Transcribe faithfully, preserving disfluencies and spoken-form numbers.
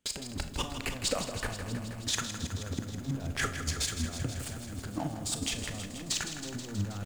podcast dot com, streaming directly at transistor dot f m. You can also check out